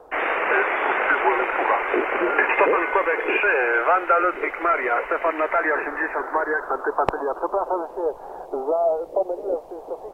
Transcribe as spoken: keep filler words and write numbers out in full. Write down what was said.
Stefan Quebec trzy, Wanda Ludwik Maria, Stefan Natalia osiemdziesiąt Maria, Kwanty Patylia. Przepraszam, że się za pomyliłem w tym